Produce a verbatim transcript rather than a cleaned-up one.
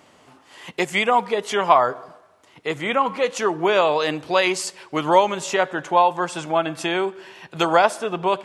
If you don't get your heart, if you don't get your will in place with Romans chapter twelve, verses one and two, the rest of the book